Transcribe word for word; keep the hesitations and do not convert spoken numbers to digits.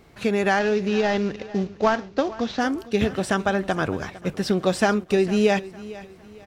generar hoy día en un cuarto COSAM, que es el COSAM para el Tamarugal. Este es un COSAM que hoy día